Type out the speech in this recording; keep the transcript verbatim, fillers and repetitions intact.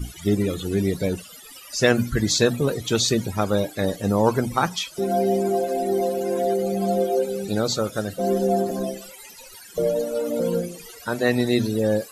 videos are really about. Sounded pretty simple. It just seemed to have a, a an organ patch, you know, so kind of, and then you needed a